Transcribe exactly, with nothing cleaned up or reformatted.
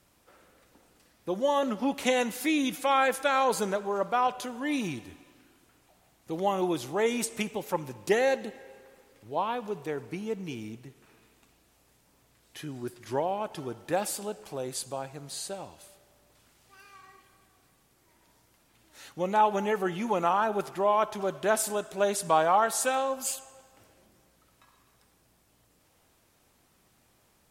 The one who can feed five thousand that we're about to read. The one who has raised people from the dead. Why would there be a need to withdraw to a desolate place by himself? Well, now, whenever you and I withdraw to a desolate place by ourselves,